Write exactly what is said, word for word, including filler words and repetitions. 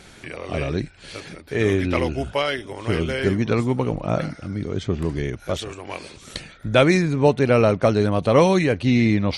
Y a la, a la ley. El quita lo ocupa y como no hay ley... El quita lo ocupa, como, ah, amigo, eso es lo que pasa. Eso es lo malo. David Bóter, el alcalde de Mataró, y aquí nos